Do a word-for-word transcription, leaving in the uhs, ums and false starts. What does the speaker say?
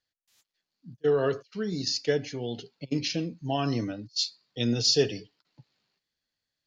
There are three scheduled ancient monuments in the city.